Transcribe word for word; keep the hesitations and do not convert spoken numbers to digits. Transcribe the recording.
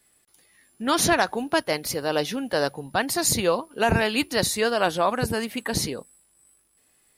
No serà competència de la Junta de Compensació la realització de les obres d'edificació.